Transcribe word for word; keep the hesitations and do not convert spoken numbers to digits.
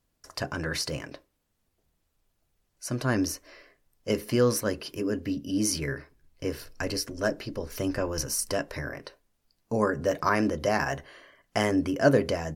to understand. Sometimes it feels like it would be easier if I just let people think I was a step-parent, or that I'm the dad and the other dad